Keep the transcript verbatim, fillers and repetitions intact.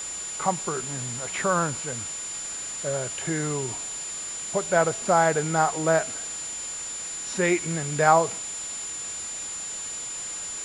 comfort and assurance, and uh, to put that aside and not let Satan and doubt